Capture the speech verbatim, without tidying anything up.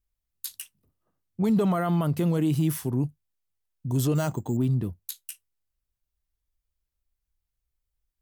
Windo mara mma nke nwere ihe ifuru guzo n'akụkụ windo.